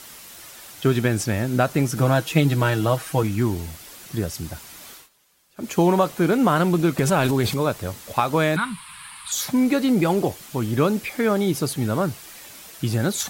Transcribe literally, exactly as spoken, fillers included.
조지 벤슨의 Nothing's Gonna Change My Love For You 들이었습니다. 참 좋은 음악들은 많은 분들께서 알고 계신 것 같아요. 과거에는 숨겨진 명곡 뭐 이런 표현이 있었습니다만 이제는 숨